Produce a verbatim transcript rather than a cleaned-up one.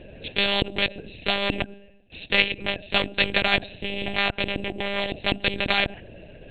It's filled with some statement, something that I've seen happen in the world, something that I've